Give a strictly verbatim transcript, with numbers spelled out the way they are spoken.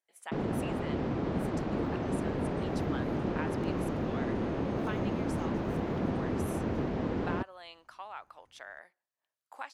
second season. Listen to new episodes each month as we explore finding yourself before divorce, battling call-out culture,